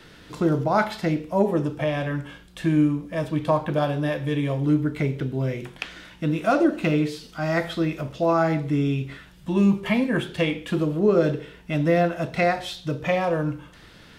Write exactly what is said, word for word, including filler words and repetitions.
Clear box tape over the pattern to, as we talked about in that video, lubricate the blade. In the other case, I actually applied the blue painter's tape to the wood and then attached the pattern.